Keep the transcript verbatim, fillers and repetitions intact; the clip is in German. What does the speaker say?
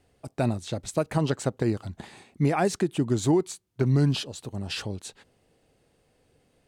Das kann ich akzeptieren. Mir eis geht jo gesot, de Mënsch aus der Schuld.